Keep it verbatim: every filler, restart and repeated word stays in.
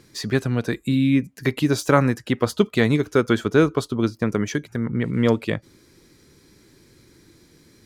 себе там это... И какие-то странные такие поступки, они как-то... То есть вот этот поступок, затем там еще какие-то мелкие...